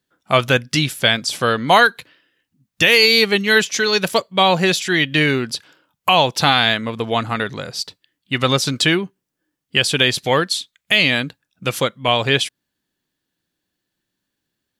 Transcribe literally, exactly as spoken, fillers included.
of the defense for Mark, Dave, and yours truly, the Football History Dudes, all time of the one hundred list. You've been listening to Yesterday Sports and the Football History.